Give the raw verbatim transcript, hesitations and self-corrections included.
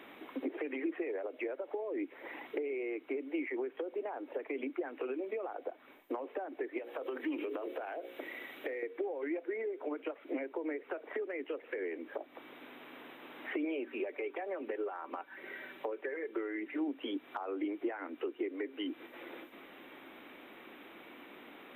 sedici sera l'ha girata fuori e che dice questa ordinanza che l'impianto dell'Inviolata, nonostante sia stato chiuso dal T A R, eh, può riaprire come, come stazione di trasferenza. Significa che i camion dell'Ama porterebbero i rifiuti all'impianto T M B